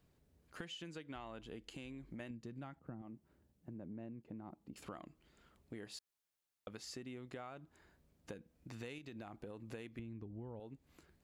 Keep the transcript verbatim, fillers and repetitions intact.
Christians acknowledge a king men did not crown and that men cannot dethrone. We are of a city of God that they did not build, they being the world,